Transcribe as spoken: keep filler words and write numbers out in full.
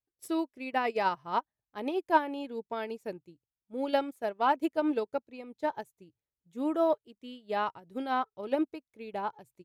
Tzu क्रीडायाः अनेकानि रूपाणि सन्ति, मूलं सर्वाधिकं लोकप्रियं च अस्ति जूडो इति, या अधुना ओलिम्पिक् क्रीडा अस्ति।